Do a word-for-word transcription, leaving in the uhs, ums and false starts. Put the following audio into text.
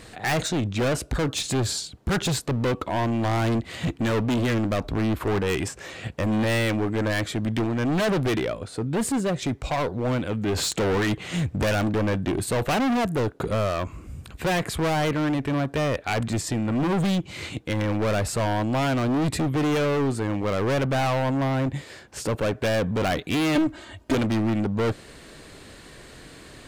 I actually just purchased this, purchased the book online, and it'll be here in about three, four days. And then we're going to actually be doing another video. So this is actually part one of this story that I'm going to do. So if I don't have the uh, facts right or anything like that, I've just seen the movie and what I saw online on YouTube videos and what I read about online, stuff like that. But I am going to be reading the book.